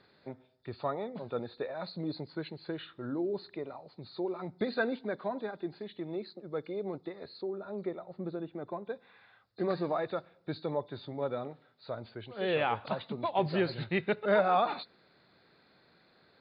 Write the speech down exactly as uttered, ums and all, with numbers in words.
gefangen und dann ist der erste mit diesem Zwischenfisch losgelaufen, so lang, bis er nicht mehr konnte. Er hat den Fisch dem nächsten übergeben und der ist so lang gelaufen, bis er nicht mehr konnte. Immer so weiter, bis der Moctezuma dann seinen Zwischenfisch ja. drei Stunden obviously. Ja.